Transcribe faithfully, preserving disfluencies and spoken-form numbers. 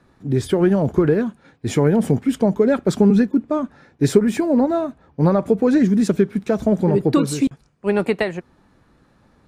des surveillants en colère. Les surveillants sont plus qu'en colère parce qu'on ne nous écoute pas. Des solutions, on en a. On en a proposé. Je vous dis, ça fait plus de quatre ans qu'on en propose. Bruno Kettel, je...